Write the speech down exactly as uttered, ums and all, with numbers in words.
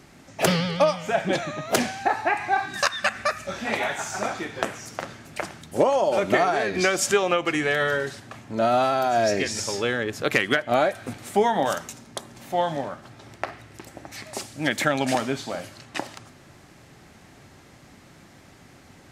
Oh! Seven. Okay, I suck at this. Whoa, okay, nice. No, still nobody there. Nice. This is getting hilarious. Okay, all right. Four more. Four more. I'm going to turn a little more this way.